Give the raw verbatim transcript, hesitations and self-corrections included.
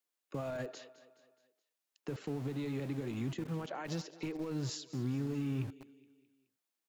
but the full video you had to go to YouTube and watch. I just, it was really